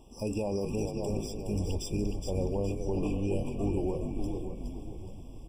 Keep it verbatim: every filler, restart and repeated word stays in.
Hallados restos en Brasil, Paraguay, Bolivia, Uruguay.